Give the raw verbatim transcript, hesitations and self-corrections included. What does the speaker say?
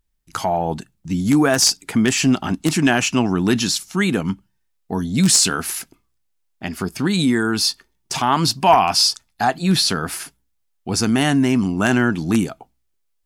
called the U S Commission on International Religious Freedom, or U S C I R F, and for three years, Tom's boss at U S C I R F was a man named Leonard Leo.